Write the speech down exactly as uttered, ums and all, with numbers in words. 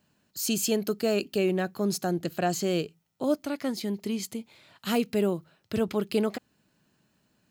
sí siento que, que hay una constante frase de otra canción triste. Ay, pero, pero ¿por qué no?